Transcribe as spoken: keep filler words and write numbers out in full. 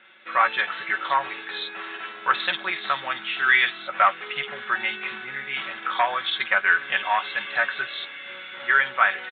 projects of your colleagues, or simply someone curious about people bringing community and college together in Austin, Texas, you're invited.